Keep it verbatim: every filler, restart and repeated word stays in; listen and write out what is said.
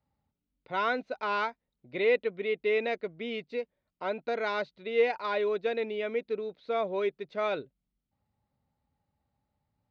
France आ great ब्रिटेनक बीच अन्तर्राष्ट्रीय आयोजन नियमित रूपसँ होइत छल।